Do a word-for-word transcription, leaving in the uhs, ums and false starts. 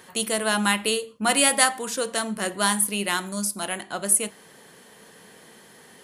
ભક્તિ કરવા માટે મર્યાદા પુરુષોત્તમ ભગવાન શ્રી રામનું સ્મરણ અવશ્ય